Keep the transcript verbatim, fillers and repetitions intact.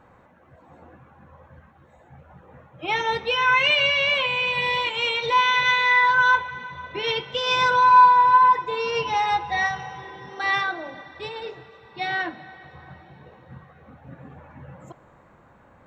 ارجعي إلى ربك راضية مرضية